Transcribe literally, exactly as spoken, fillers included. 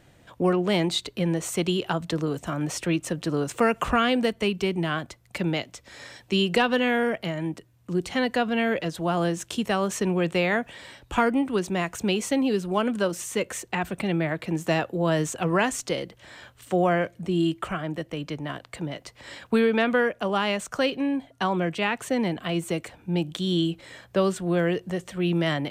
were lynched in the city of Duluth, on the streets of Duluth, for a crime that they did not commit. The governor and lieutenant governor, as well as Keith Ellison, were there. Pardoned was Max Mason. He was one of those six African Americans that was arrested for the crime that they did not commit. We remember Elias Clayton, Elmer Jackson, and Isaac McGee. Those were the three men.